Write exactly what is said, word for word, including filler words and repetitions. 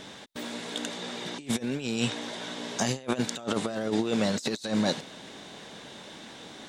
Even me, I haven't thought about a woman since I met